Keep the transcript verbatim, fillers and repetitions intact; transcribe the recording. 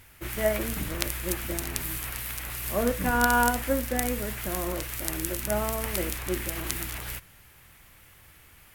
Days was down. Oh, the coppers, they were tossed, and the brawling began.